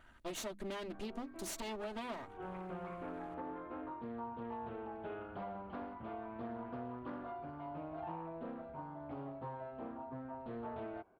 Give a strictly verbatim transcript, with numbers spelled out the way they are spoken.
I shall command the people to stay where they are.